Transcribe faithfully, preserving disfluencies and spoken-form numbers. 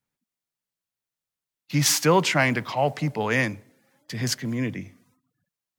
He's still trying to call people in to his community.